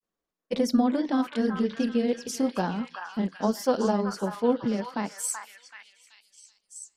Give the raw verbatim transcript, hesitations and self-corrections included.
It is modeled after Guilty Gear Isuka and also allows for four-player fights.